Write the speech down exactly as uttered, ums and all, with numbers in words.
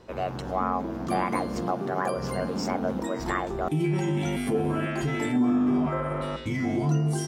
And then while and I smoked till I was thirty-seven, was diagnosed. Even before I came out, he once